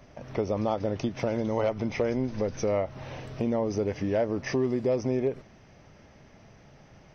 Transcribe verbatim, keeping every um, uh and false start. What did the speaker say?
because I'm not going to keep training the way I've been training, but uh, he knows that if he ever truly does need it,